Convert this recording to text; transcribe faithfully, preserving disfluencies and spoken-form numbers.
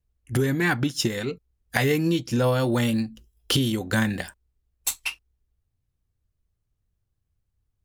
Dwe me abicel aye ngic loyo weng ki Uganda.